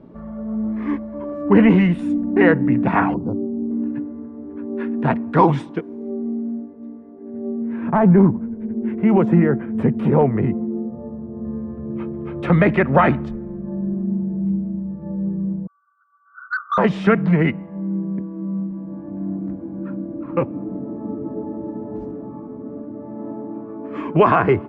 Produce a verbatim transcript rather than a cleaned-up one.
when he stared me down, that ghost, I knew he was here to kill me, to make it right. Why shouldn't he? Why?